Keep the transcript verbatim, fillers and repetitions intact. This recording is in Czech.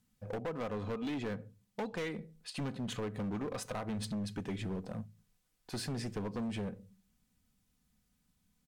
oba dva rozhodli, že OK, s tímhletím člověkem budu a strávím s ním zbytek života. Co si myslíte o tom, že